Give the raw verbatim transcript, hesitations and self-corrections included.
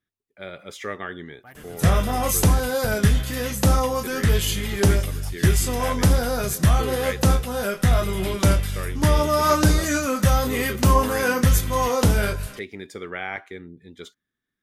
uh, a strong argument for, for taking it to the rack and, and just